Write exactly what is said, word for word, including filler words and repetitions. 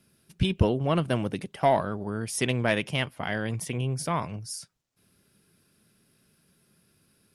people, one of them with a guitar, were sitting by the campfire and singing songs.